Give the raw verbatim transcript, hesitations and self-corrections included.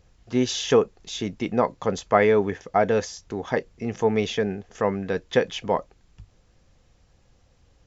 This showed she did not conspire with others to hide information from the church board